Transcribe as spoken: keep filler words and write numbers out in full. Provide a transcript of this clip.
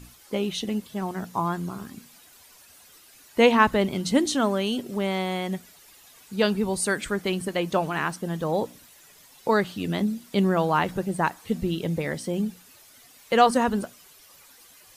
they should encounter online. They happen intentionally when young people search for things that they don't want to ask an adult or a human in real life, because that could be embarrassing. It also happens